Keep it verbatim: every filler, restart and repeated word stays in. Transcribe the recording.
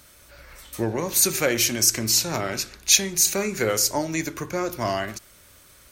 Where observation is concerned, chance favours only the prepared mind.